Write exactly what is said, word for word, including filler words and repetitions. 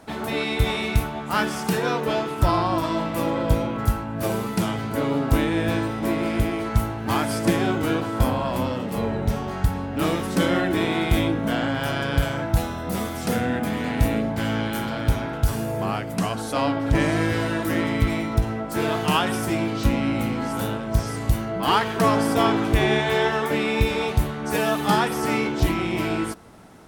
Me, I still will follow. Though none go with me, I still will follow. No turning back, no turning back. My cross I'll carry till I see Jesus. My cross I'll carry till I see Jesus.